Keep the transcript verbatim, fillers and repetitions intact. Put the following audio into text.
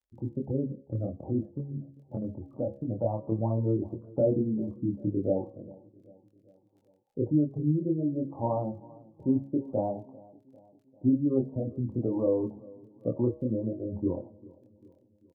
participate in our tasting and a discussion about the winery's exciting new future development. If you're commuting in your car, please sit back, give your attention to the road, but listen in and enjoy.